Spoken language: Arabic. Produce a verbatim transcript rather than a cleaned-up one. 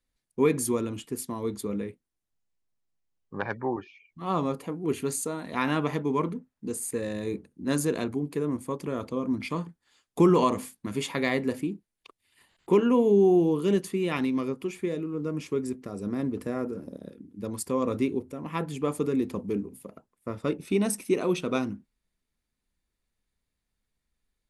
ويجز ولا مش تسمع ويجز ولا ايه؟ ما بحبوش. اه ما بتحبوش، بس يعني انا بحبه برضو، بس آه، نزل ألبوم كده من فترة، يعتبر من شهر، كله قرف، مفيش حاجة عدلة فيه، كله غلط فيه، يعني ما غلطوش فيه، قالوا له ده مش ويجز بتاع زمان، بتاع ده, ده مستوى رديء وبتاع، ما حدش بقى فضل يطبل له. ف... ففي ناس كتير قوي شبهنا.